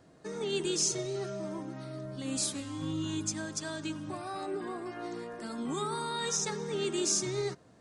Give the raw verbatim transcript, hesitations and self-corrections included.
你的时候，泪水也悄悄地滑落。当我想你的时候。